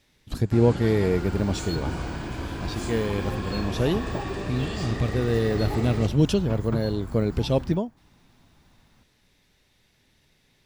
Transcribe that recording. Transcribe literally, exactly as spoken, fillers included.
Objetivo que, que tenemos que llevar. Así que lo centraremos ahí. Y aparte de, de afinarnos mucho, llegar con el, con el peso óptimo.